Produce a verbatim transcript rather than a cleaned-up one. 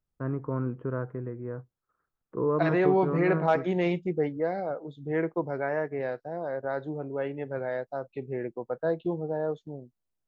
पता नहीं कौन चुरा के ले गया। तो अब मैं अरे सोच वो रहा हूँ भेड़ ना कि भागी नहीं थी भैया। उस भेड़ को भगाया गया था, राजू हलवाई ने भगाया था आपके भेड़ को। पता है क्यों भगाया उसने?